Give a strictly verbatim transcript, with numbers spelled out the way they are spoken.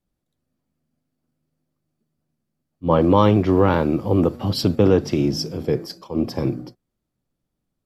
My mind ran on the possibilities of its content.